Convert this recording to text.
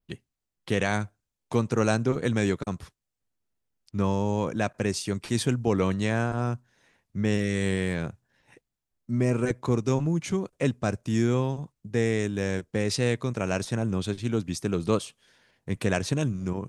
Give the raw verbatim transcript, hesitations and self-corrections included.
¿sí? Que era controlando el mediocampo. No, la presión que hizo el Boloña me, me recordó mucho el partido del eh, P S G contra el Arsenal. No sé si los viste los dos, en que el Arsenal no,